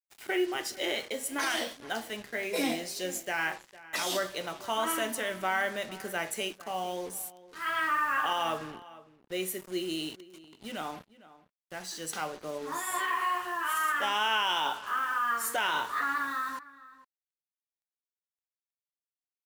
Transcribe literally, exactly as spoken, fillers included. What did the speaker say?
pretty much it. It's not nothing crazy. It's just that I work in a call center environment because I take calls. Um, basically, you know, that's just how it goes. Stop. Stop.